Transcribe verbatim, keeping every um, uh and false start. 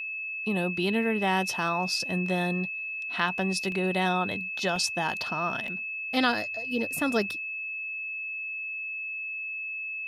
you know, being at her dad's house and then happens to go down at just that time. And, I, you know, it sounds like